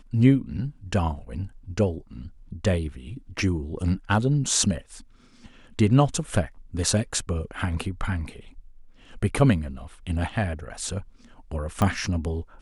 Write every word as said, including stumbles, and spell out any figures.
Newton, Darwin, Dalton, Davy, Joule and Adam Smith did not affect this expert hanky-panky, becoming enough in a hairdresser or a fashionable